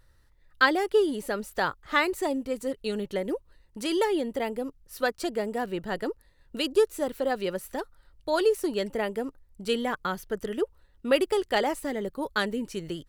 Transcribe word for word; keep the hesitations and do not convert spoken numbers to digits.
అలాగే ఈ సంస్థ హ్యాండ్ శానిటైజర్ యూనిట్లను, జిల్లా యంత్రాంగం, స్వచ్ఛ గంగా విభాగం, విద్యుత్ సరఫరా వ్యవస్థ, పోలీసు యంత్రాంగం, జిల్లా ఆస్పత్రులు, మెడికల్ కళాశాలలకు అందించింది.